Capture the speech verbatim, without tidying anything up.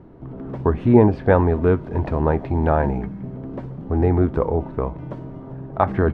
where he and his family lived until nineteen ninety, when they moved to Oakville. After a